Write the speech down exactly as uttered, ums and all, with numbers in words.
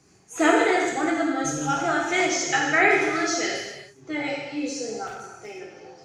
Salmon is one of the most popular fish and very delicious. They're usually not sustainable.